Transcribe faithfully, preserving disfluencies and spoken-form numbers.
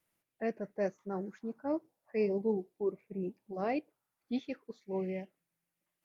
Это тест наушников Hailu Pure Free Lite в тихих условиях.